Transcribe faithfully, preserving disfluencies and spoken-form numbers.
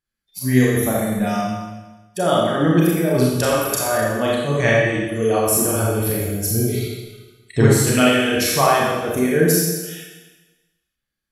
really fucking dumb. Dumb. I remember thinking that was dumb at the time. I'm like, okay, they really obviously don't have any faith in this movie. Which they're not even going to try it in the theaters.